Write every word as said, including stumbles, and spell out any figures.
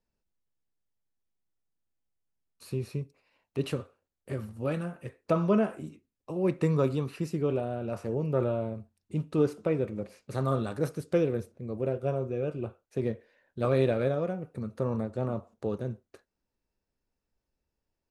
Sí, sí. De hecho, es buena, es tan buena y hoy tengo aquí en físico la, la segunda, la Into the Spider-Verse. O sea, no, la Cross the Spider-Verse. Tengo puras ganas de verla. Así que la voy a ir a ver ahora porque me entraron unas ganas potentes.